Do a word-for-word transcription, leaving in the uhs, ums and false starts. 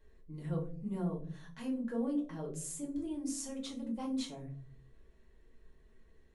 No, no, I am going out simply in search of adventure."